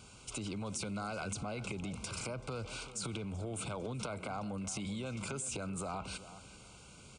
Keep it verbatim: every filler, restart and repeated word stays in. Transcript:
richtig emotional, als Maike die Treppe zu dem Hof herunterkam und sie ihren Christian sah.